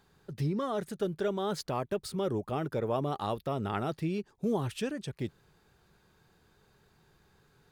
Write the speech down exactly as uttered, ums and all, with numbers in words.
ધીમા અર્થતંત્રમાં સ્ટાર્ટઅપ્સમાં રોકાણ કરવામાં આવતા નાણાંથી હું આશ્ચર્યચકિત